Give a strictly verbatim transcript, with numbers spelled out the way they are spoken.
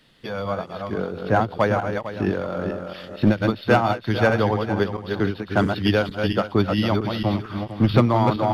Euh, voilà, alors, euh, c'est incroyable, c'est euh, une atmosphère que j'ai hâte de retrouver, parce que je sais que c'est un petit village hyper cosy, en plus on, nous sommes dans, dans